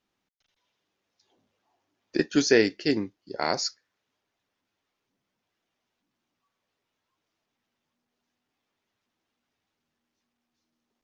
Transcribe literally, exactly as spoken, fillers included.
Did you say king? he asked.